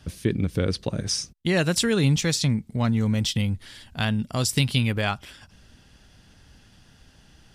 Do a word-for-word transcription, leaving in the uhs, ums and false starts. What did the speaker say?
fit in the first place. Yeah, that's a really interesting one you were mentioning. And I was thinking about